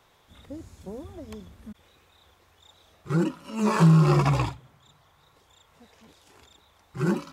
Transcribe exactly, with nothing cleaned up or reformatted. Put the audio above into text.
Good boy. Okay.